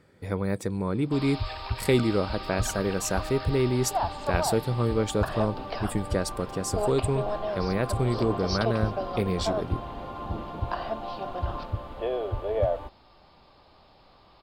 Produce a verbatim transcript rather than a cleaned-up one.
حمایت مالی بودید، خیلی راحت و از طریق صفحه پلیلیست در سایت هامی باش دات کام میتونید که از پادکست خودتون حمایت کنید و به منم انرژی بدید.